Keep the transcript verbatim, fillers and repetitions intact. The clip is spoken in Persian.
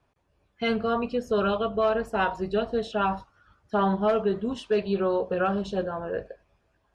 هنگامی که سراغ بار سبزیجاتش رفت تا اونها رو به دوش بگیره و به راهش ادامه بده.